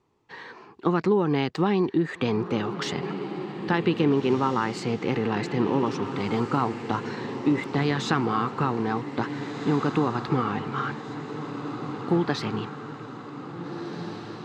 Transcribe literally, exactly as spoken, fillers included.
ovat luoneet vain yhden teoksen, tai pikemminkin valaisseet erilaisten olosuhteiden kautta yhtä ja samaa kauneutta, jonka tuovat maailmaan. Kultaseni.